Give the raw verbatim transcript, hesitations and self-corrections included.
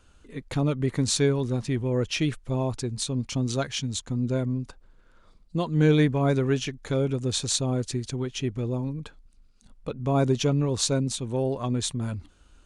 It cannot be concealed that he bore a chief part in some transactions condemned, not merely by the rigid code of the society to which he belonged, but by the general sense of all honest men.